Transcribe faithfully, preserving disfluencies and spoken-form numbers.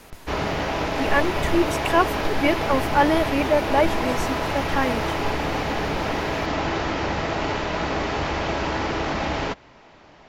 Die Antriebskraft wird auf alle Räder gleichmäßig verteilt.